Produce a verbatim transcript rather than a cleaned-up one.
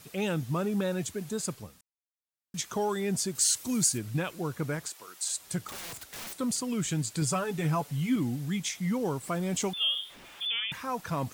and money management disciplines. Corient's exclusive network of experts to craft custom solutions designed to help you reach your financial goals. How complex